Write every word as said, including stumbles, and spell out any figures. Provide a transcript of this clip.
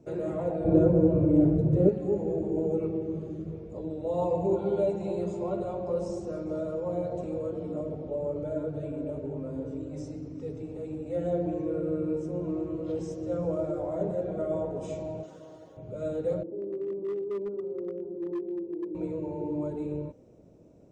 لعلهم يهتدون. الله الذي خلق السماوات والأرض وما بينهما في ستة أيام ثم استوى على العرش ما لكم